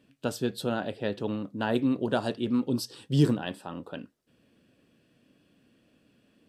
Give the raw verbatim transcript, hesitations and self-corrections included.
dass wir zu einer Erkältung neigen oder halt eben uns Viren einfangen können.